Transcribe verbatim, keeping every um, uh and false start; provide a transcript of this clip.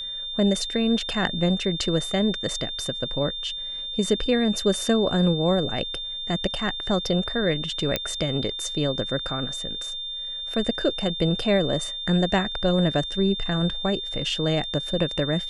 When the strange cat ventured to ascend the steps of the porch, his appearance was so unwarlike that the cat felt encouraged to extend its field of reconnaissance. For the cook had been careless, and the backbone of a three-pound whitefish lay at the foot of the refuse